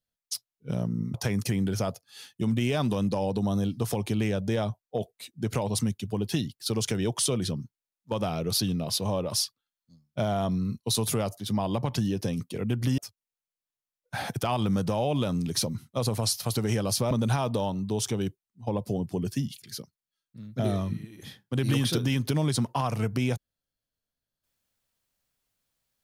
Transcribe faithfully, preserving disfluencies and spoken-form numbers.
um, tänkt kring det så att jo, men det är ändå en dag då, man är, då folk är lediga och det pratas mycket politik, så då ska vi också liksom vara där och synas och höras. Um, och så tror jag att liksom alla partier tänker, och det blir ett Almedalen liksom, alltså fast, fast över hela Sverige, men den här dagen då ska vi hålla på med politik liksom. Mm. Men det, um, men det blir också... inte, det är inte någon liksom arbete